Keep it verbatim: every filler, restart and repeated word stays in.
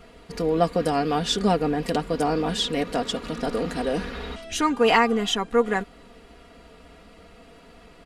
Lakodalmas, galgamenti lakodalmas népdalcsokrot adunk elő. Sonkoly Ágnes a program